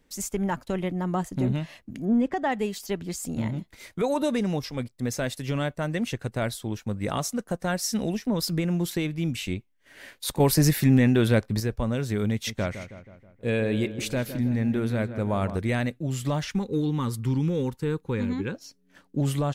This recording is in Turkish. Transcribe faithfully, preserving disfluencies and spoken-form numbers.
sistemin aktörlerinden bahsediyorum. Hı hı. Ne kadar değiştirebilirsin yani. Hı hı. Ve o da benim hoşuma gitti. Mesela işte Jonathan demiş ya katarsis oluşmadı diye. Aslında katarsisin oluşmaması benim bu sevdiğim bir şey. Scorsese filmlerinde özellikle biz hep anarız ya öne çıkar. Ee, yetmişler filmlerinde özellikle vardır. Yani uzlaşma olmaz. Durumu ortaya koyar hı hı. biraz. Uzlaşma